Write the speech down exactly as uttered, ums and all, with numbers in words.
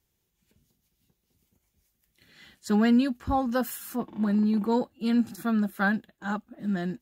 So when you pull the foot, when you go in from the front up and then